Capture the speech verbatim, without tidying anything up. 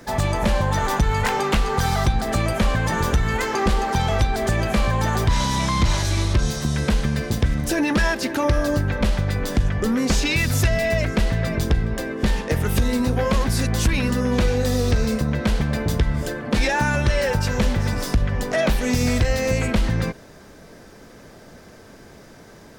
Turn your magic on with me, she'd say everything you want to dream away. We are legends every day.